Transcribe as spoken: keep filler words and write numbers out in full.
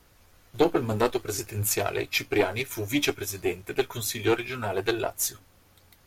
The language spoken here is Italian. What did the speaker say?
Dopo il mandato presidenziale, Cipriani fu vicepresidente del Consiglio regionale del Lazio.